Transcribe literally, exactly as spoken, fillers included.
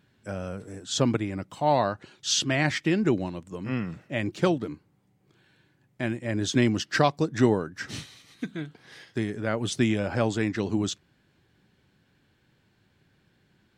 uh, somebody in a car smashed into one of them mm. and killed him. And and his name was Chocolate George. the, that was the uh, Hell's Angel who was